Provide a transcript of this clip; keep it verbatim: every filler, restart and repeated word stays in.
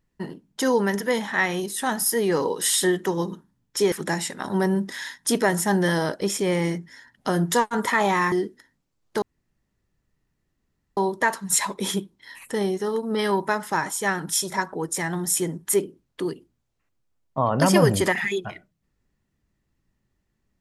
嗯，就我们这边还算是有十多届福大学嘛，我们基本上的一些嗯状态啊都大同小异，对，都没有办法像其他国家那么先进，对，哦，而那么你且我觉得还